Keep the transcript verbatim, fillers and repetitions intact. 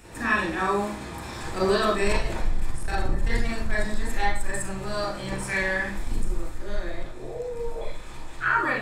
kind of know a little bit. So if there's any questions, just ask us and we'll answer. He's look good. Ooh, I'm ready.